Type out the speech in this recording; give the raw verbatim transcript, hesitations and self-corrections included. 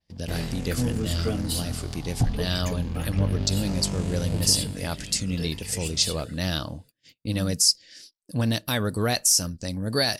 that I'd be different now, and life would be different now, and, and what we're doing is we're really missing the opportunity to fully show up now. You know, it's when I regret something, regret